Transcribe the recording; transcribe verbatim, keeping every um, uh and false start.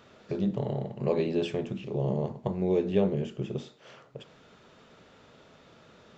élite dans l'organisation et tout, qui aura un, un mot à dire, mais est-ce que ça, se-